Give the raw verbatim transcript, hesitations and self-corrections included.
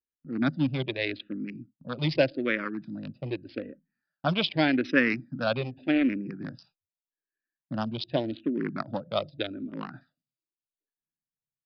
Nothing you hear today is from me, or at least that's the way I originally intended to say it. I'm just trying to say that I didn't plan any of this, and I'm just telling a story about what God's done in my life.